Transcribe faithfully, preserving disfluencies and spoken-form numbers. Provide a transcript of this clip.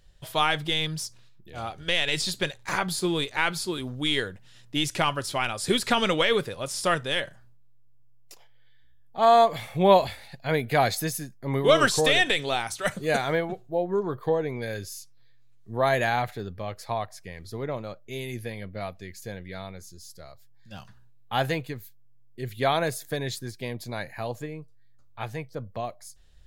five games. Yeah. Uh, man, it's just been absolutely, absolutely weird, these conference finals. Who's coming away with it? Let's start there. Uh, well, I mean, gosh, this is, I mean, whoever's standing last, right? Yeah, I mean, well, we're recording this right after the Bucks-Hawks game, so we don't know anything about the extent of Giannis's stuff. No. I think if if Giannis finished this game tonight healthy, I think the Bucks